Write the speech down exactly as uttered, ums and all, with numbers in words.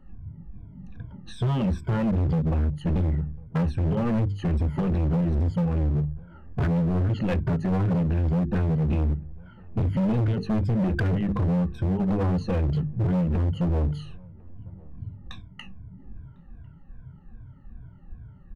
So it's time we did like today, as we don't reach twenty-four degrees this morning, and we will reach like thirty-one degrees later in the day. If you don't get wetin dey carry you comot, to no go outside when you don too much.